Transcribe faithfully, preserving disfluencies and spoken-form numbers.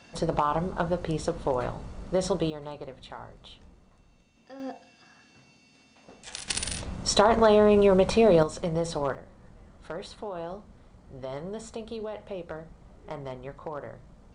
to the bottom of the piece of foil. This will be your negative charge. Uh. Start layering your materials in this order. First foil, then the stinky wet paper, and then your quarter.